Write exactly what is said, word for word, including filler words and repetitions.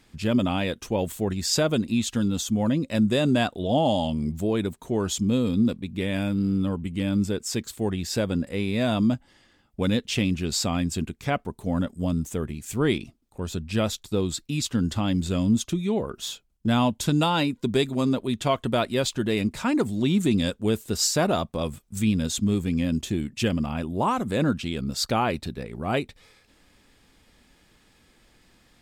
Gemini at twelve forty-seven Eastern this morning, and then that long void of course moon that began or begins at six forty-seven a.m. when it changes signs into Capricorn at one thirty-three. Of course, adjust those Eastern time zones to yours. Now, tonight, the big one that we talked about yesterday, and kind of leaving it with the setup of Venus moving into Gemini, a lot of energy in the sky today, right?